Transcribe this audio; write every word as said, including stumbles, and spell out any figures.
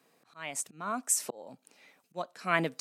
highest marks for, what kind of